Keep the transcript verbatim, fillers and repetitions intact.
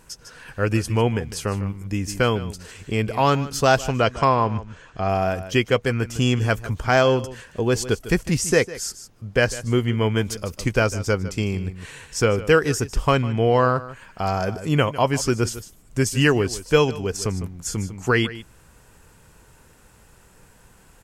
or these moments from these films. And on slash film dot com, uh, Jacob and the team have compiled a list of fifty-six best movie moments of two thousand seventeen. So there is a ton more. Uh, you know, obviously this this year was filled with some some great